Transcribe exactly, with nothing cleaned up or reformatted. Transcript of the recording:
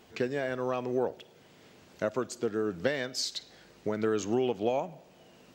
Kenya and around the world. Efforts that are advanced when there is rule of law,